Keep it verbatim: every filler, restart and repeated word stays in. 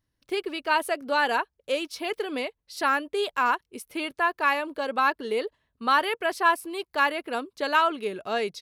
थिक विकासक द्वारा एहि क्षेत्रमे शान्ति आ स्थिरता कायम करबाक लेल मारे प्रशासनिक कार्यक्रम चलाओल गेल अछि।